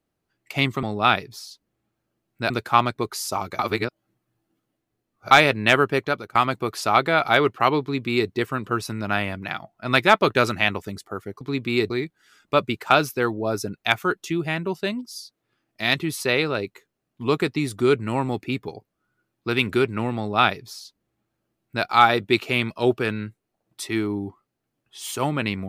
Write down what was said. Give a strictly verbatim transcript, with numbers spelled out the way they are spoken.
came from lives. That the comic book saga. If I had never picked up the comic book saga, I would probably be a different person than I am now. And like that book doesn't handle things perfectly, be it, but because there was an effort to handle things and to say like, look at these good, normal people living good, normal lives, that I became open to so many more